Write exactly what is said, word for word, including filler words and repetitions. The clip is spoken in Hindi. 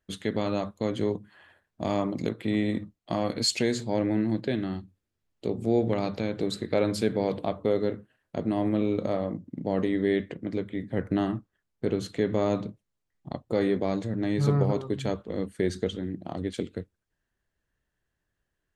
उसके बाद आपका जो आ, मतलब कि स्ट्रेस हार्मोन होते हैं ना, तो वो बढ़ाता है। तो उसके कारण से बहुत आपको अगर abnormal बॉडी वेट मतलब कि घटना, फिर उसके बाद आपका ये बाल झड़ना, ये सब हाँ बहुत हाँ। कुछ आप फेस कर रहे हैं आगे चलकर।